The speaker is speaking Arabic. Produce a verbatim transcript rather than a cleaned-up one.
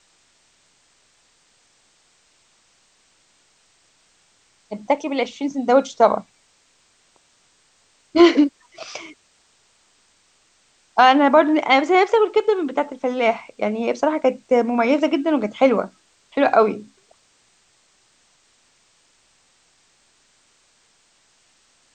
بتاكلي بالعشرين سندوتش طبعا. انا برضو انا بس انا نفسي اكل كبده من بتاعه الفلاح، يعني هي بصراحه كانت مميزه جدا وكانت حلوه، حلوه قوي.